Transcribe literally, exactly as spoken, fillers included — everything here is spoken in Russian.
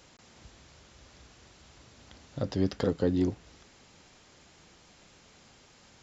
ответ крокодил